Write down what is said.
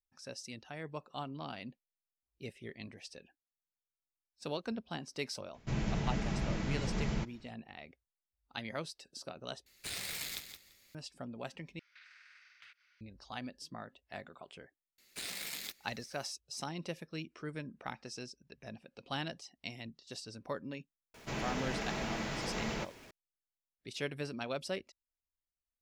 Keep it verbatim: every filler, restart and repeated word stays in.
access the entire book online if you're interested. So welcome to Plants Dig Soil, a podcast about realistic regen ag. I'm your host, Scott Gillespie, from the Western Canadian Climate-Smart Agriculture. I discuss scientifically proven practices that benefit the planet and, just as importantly, farmers' economic sustainability. Be sure to visit my website,